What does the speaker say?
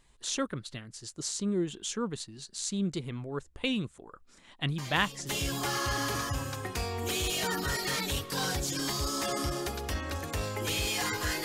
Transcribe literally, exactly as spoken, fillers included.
circumstances, the singer's services seem to him worth paying for, and he backs it.